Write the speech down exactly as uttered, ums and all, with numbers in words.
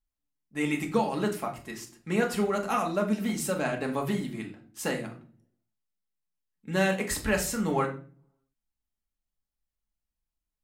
Det är lite galet faktiskt, men jag tror att alla vill visa världen vad vi vill, säger han. När Expressen når